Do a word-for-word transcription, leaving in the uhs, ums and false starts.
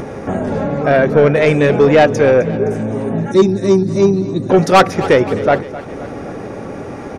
Uh, gewoon één uh, biljet, uh, één, één, één contract getekend.